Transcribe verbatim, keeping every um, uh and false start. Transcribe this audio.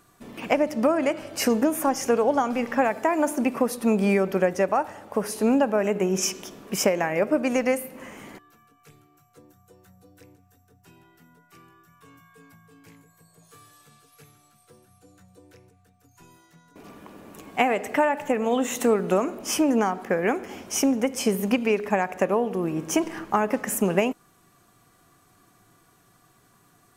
Evet, böyle çılgın saçları olan bir karakter nasıl bir kostüm giyiyordur acaba? Kostümünde böyle değişik bir şeyler yapabiliriz. Evet, karakterimi oluşturdum. Şimdi ne yapıyorum? Şimdi de çizgi bir karakter olduğu için arka kısmı renk